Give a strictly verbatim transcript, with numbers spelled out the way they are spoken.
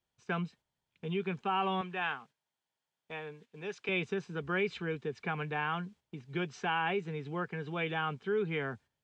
systems, and you can follow them down. And in this case, this is a brace root that's coming down. He's good size, and he's working his way down through here.